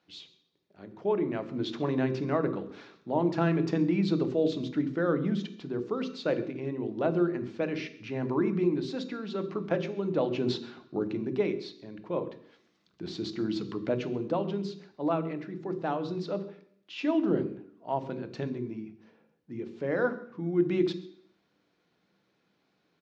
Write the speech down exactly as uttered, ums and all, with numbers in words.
I'm quoting now from this twenty nineteen article. Longtime attendees of the Folsom Street Fair are used to their first sight at the annual Leather and Fetish Jamboree being the Sisters of Perpetual Indulgence working the gates, end quote. The Sisters of Perpetual Indulgence allowed entry for thousands of children, often attending the, the affair, who would be